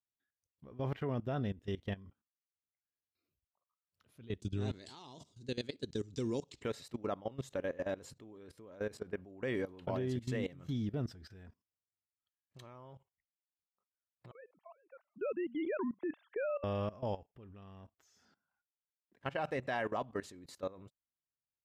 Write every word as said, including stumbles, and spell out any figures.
Varför tror du att den inte gick hem? För lite The Rock. Ja, det jag vet inte. The Rock plus stora monster eller stor, stor, alltså det borde ju vara ja, en succé. Men... given succé. Ja. Uh, apor bland annat. Kanske att det inte är rubber suits då. De